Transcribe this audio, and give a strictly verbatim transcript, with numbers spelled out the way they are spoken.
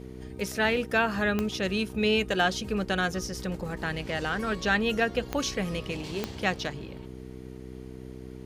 Israel का हरम शरीफ में तलाशी के मुतनाज़ सिस्टम को हटाने का ऐलान, और जानिएगा कि खुश रहने के लिए क्या चाहिए।